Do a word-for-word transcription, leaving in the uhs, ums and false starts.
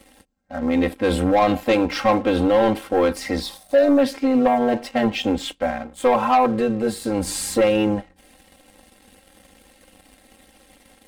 I mean, if there's one thing Trump is known for, it's his famously long attention span. So how did this insane